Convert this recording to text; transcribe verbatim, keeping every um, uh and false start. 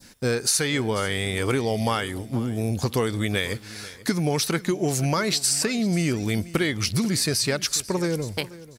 Uh, saiu em abril ou maio um relatório do I N E que demonstra que houve mais de cem mil empregos de licenciados que se perderam.